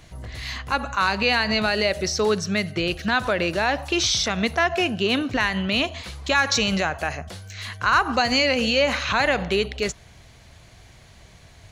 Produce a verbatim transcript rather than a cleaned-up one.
अब आगे आने वाले एपिसोड्स में देखना पड़ेगा कि शमिता के गेम प्लान में क्या चेंज आता है। आप बने रहिए हर अपडेट के